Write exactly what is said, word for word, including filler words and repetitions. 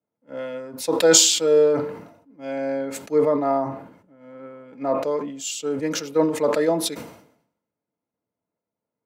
co też wpływa na, na to, iż większość dronów latających